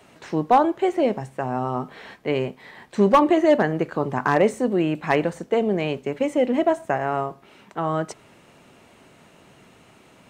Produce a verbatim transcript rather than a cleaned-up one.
두 번 폐쇄해 봤어요. 네, 두 번 폐쇄해 봤는데 그건 다 알에스브이 바이러스 때문에 이제 폐쇄를 해 봤어요. 어,